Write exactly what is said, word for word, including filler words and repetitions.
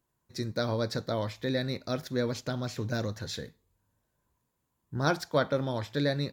ચિંતા હોવા છતાં ઓસ્ટ્રેલિયાની અર્થવ્યવસ્થામાં સુધારો થશે. માર્ચ ક્વાર્ટરમાં ઓસ્ટ્રેલિયાની